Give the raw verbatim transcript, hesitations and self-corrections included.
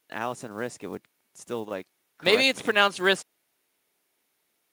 Allison Risk, it would still like. Maybe it's me. pronounced Risk.